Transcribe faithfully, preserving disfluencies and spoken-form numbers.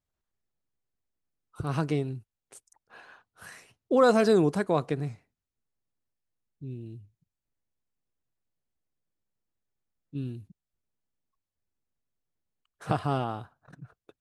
아, 하긴 오래 살지는 못할 것 같긴 해. 음, 음, 하하.